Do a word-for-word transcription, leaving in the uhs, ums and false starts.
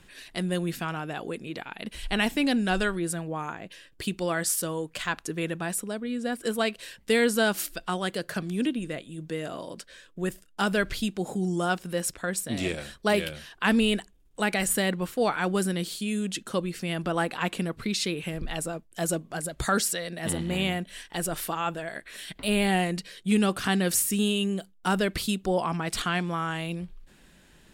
And then we found out that Whitney died. And I think another reason why people are so captivated by celebrities deaths is like there's a, a like a community that you build with other people who love this person. Yeah, like, yeah. I mean, like I said before, I wasn't a huge Kobe fan, but like I can appreciate him as a as a as a person, as mm-hmm. a man, as a father. And, you know, kind of seeing other people on my timeline